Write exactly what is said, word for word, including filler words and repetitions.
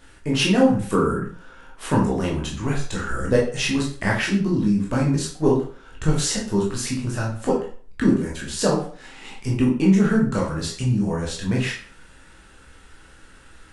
and she now inferred, from the language addressed to her, that she was actually believed by Miss Gwilt to have set those proceedings on foot to advance herself and to injure her governess in your estimation.